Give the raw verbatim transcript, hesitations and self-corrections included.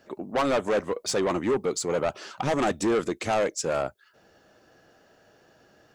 When I've read, say, one of your books or whatever, I have an idea of the character,